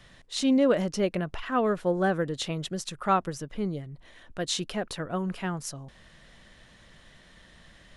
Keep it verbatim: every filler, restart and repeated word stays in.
She knew it had taken a powerful lever to change Mister Cropper's opinion, but she kept her own counsel.